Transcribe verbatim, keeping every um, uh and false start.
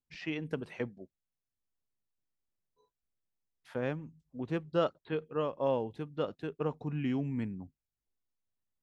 شيء انت بتحبه. فاهم؟ وتبدأ تقرا اه وتبدأ تقرا كل يوم منه.